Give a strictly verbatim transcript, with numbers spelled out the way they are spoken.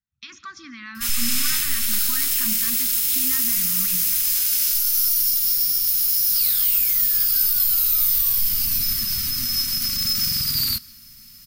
Es considerada como una de las mejores cantantes chinas del momento.